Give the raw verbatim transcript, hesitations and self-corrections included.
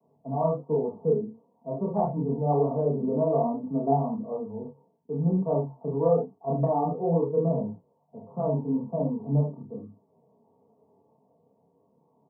and I saw too, as the passengers now were herded in a line from the lounge ovals, that Miko had roped and bound all of the men, a clanking chain connected them.